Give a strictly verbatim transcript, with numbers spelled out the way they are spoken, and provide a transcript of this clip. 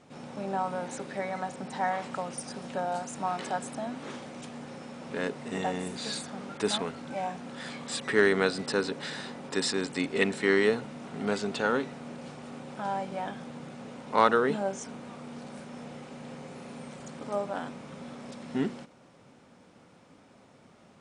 We know the superior mesenteric goes to the small intestine. That is this one. This one. Yeah. Superior mesenteric. This is the inferior mesenteric. Uh, yeah. Artery. No, it's below that. Hmm.